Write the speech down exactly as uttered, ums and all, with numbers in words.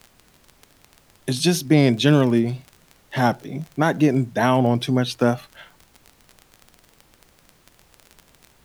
It's just being generally happy, not getting down on too much stuff.